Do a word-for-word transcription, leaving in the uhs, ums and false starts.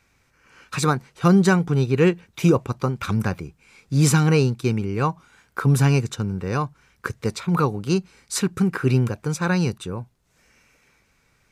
하지만 현장 분위기를 뒤엎었던 담다디 이상은의 인기에 밀려 금상에 그쳤는데요. 그때 참가곡이 슬픈 그림 같은 사랑이었죠.